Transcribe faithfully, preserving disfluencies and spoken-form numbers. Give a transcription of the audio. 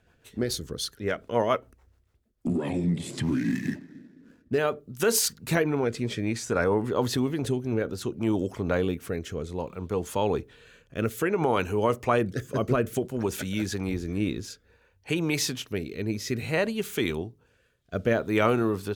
Massive risk. Yeah, all right. Round three. Now, this came to my attention yesterday. Obviously, we've been talking about this new Auckland A-League franchise a lot, and Bill Foley. And a friend of mine who I've played I played football with for years and years and years, he messaged me and he said, how do you feel about the owner of the